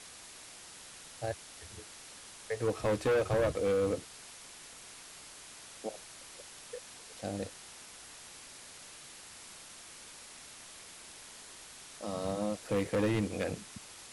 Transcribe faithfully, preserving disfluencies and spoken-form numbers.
ใช่ไปดู คัลเจอร์ เขาแบบเออแบบใช่อ่าเคยเคยได้ยินเหมือนกัน